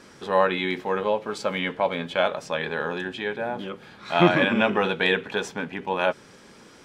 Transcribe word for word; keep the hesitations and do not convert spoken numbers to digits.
There's already U E four developers. Some of you are probably in chat. I saw you there earlier, Geodav. Yep. uh, and a number of the beta participant people that have